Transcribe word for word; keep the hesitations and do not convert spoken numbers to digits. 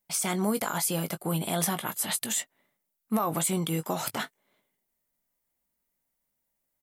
mielessään muita asioita kuin Elsan ratsastus. Vauva syntyy kohta.